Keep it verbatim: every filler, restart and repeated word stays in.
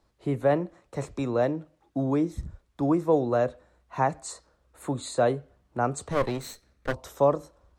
Hufen, cellbilen, ŵydd, dwy fowler, het, phwysau, nant peris, bodffordd,